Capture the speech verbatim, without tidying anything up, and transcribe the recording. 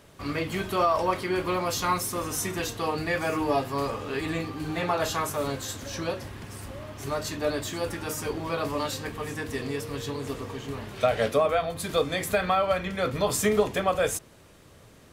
Меѓутоа, ова ќе биде голема шанса за сите што не веруваат во, или немале шанса да не чујат. Значи да не чујат и да се уверат во нашите квалитети, ние сме желни за докажување. Така е, тоа беа момците од Next Time Iowa, нивниот нов сингл, темата е